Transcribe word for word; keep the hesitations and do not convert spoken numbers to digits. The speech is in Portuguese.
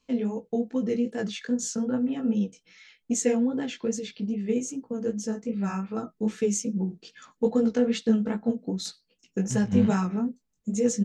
melhor ou poderia estar descansando a minha mente. Isso é uma das coisas que de vez em quando eu desativava o Facebook, ou quando eu estava estudando para concurso. Eu Uhum. desativava e dizia assim,